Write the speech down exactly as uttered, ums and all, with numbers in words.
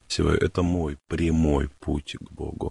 Все это мой прямой путь к Богу.